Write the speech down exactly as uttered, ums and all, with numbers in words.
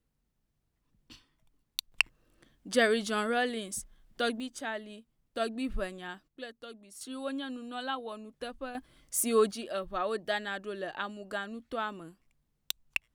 Jerry John Rawlings, tɔgbi Charlie, tɔgbi Ʋenya kple tɔgbi siwo nye nunɔla wɔ nuteƒe siwo dzi eʋawo dana ɖo le amuga nutoa me.